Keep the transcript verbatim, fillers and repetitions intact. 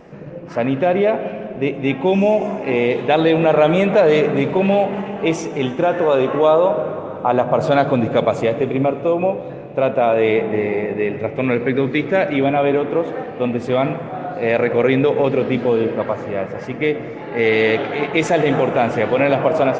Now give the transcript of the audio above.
sanitaria de, de cómo eh, darle una herramienta de, de cómo es el trato adecuado a las personas con discapacidad. Este primer tomo trata de, de, del trastorno del espectro autista y van a haber otros donde se van eh, recorriendo otro tipo de discapacidades. Así que eh, esa es la importancia, poner a las personas